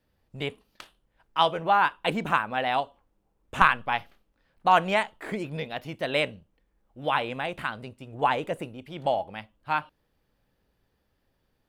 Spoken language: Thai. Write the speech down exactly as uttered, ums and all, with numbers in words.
นิดเอาเป็นว่าไอ้ที่ผ่านมาแล้วผ่านไปตอนนี้คืออีกหนึ่งอาทิตย์จะเล่นไหวไหมถามจริงๆไหวกับสิ่งที่พี่บอกไหมฮะ